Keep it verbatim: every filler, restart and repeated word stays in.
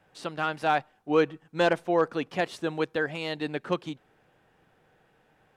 Sometimes I would metaphorically catch them with their hand in the cookie